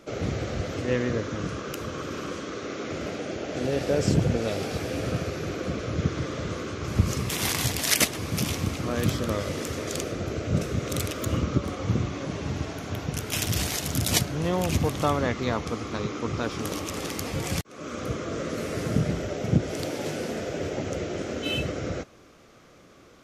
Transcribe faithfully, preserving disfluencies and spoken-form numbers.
ये भी देखो latest design new kurta variety आपको दिखाई कुर्ता शूट